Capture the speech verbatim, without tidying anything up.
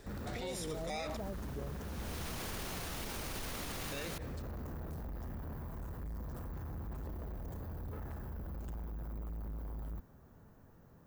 Peace with God. Okay.